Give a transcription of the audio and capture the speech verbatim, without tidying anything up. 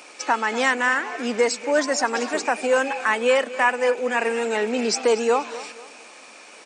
Esta mañana y después de esa manifestación, ayer tarde una reunión en el Ministerio